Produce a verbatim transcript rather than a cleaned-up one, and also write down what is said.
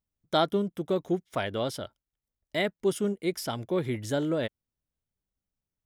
तातूंत तुका खूब फायदो आसा. ऍप पसून एक सामको हीट जाल्लो ऍप